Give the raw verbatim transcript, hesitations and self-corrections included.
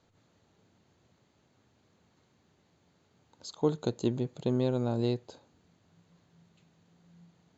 сколько тебе примерно лет